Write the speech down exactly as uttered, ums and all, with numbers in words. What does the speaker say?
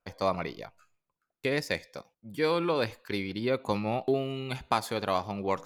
es toda amarilla. ¿Qué es esto? Yo lo describiría como un espacio de trabajo, un workspace